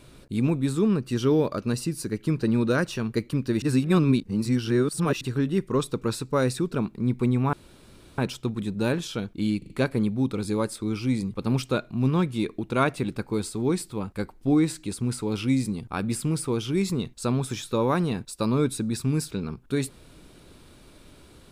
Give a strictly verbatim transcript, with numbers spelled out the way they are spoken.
Ему безумно тяжело относиться к каким-то неудачам, к каким-то вещам. Заединенными этих людей, просто просыпаясь утром, не понимая, что будет дальше и как они будут развивать свою жизнь. Потому что многие утратили такое свойство, как поиски смысла жизни. А без смысла жизни само существование становится бессмысленным. То есть